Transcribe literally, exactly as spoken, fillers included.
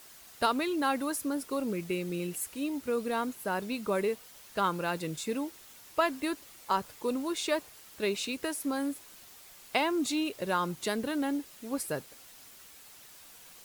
तमिल नाडुअस मंٛز کوٚر مِڈ ڈے میل سکیٖم پروگرام ساروٕے گۄڈٕ کامراجن شروٗع پتہٕ دِیُت اتھ کُنوُہ شیتھ تریہِ شیٖتس منٛز ایم جی رامچندرنن وُصعت۔